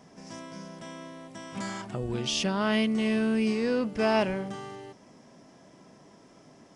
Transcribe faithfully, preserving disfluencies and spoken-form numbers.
I wish I knew you better.